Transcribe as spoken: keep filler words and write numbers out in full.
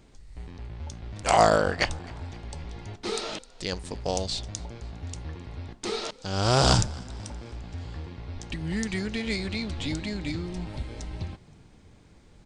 Arg. Damn footballs. Ah. Do do do do do do do do.